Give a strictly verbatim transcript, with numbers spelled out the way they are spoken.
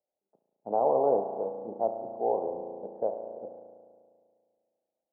And our Lord says we have before him a chestnut.